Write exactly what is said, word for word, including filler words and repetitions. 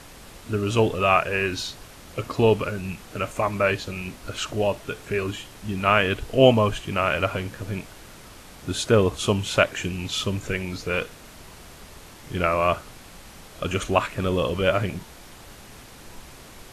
the result of that is a club and, and a fan base and a squad that feels united, almost united. I think. I think there's still some sections, some things that you know are are just lacking a little bit. I think